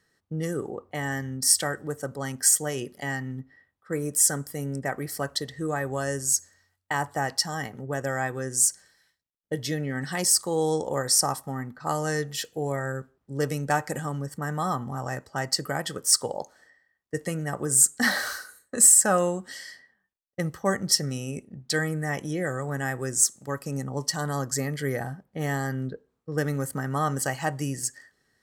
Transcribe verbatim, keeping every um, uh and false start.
new and start with a blank slate and create something that reflected who I was at that time, whether I was a junior in high school or a sophomore in college or living back at home with my mom while I applied to graduate school. The thing that was so important to me during that year when I was working in Old Town Alexandria and living with my mom is I had these